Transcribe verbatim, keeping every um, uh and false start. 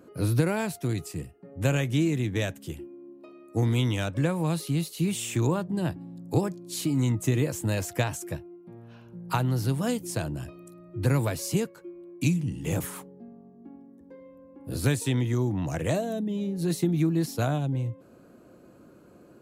Здравствуйте, дорогие ребятки! У меня для вас есть еще одна очень интересная сказка. А называется она «Дровосек и лев». За семью морями, за семью лесами